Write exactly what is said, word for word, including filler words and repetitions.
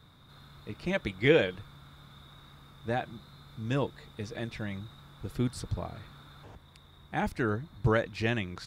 It can't be good. That milk is entering the food supply. After Brett Jennings